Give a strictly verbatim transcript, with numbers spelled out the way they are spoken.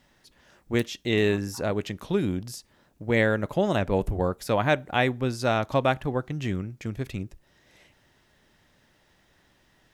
which is uh, which includes where Nicole and I both work. So I had I was uh, called back to work in June, June fifteenth.